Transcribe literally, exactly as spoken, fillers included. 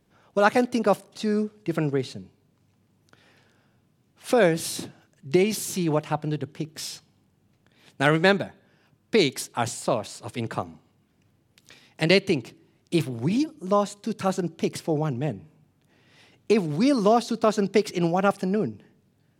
Well, I can think of two different reasons. First, they see what happened to the pigs. Now remember, pigs are a source of income. And they think, if we lost two thousand pigs for one man, if we lost two thousand pigs in one afternoon,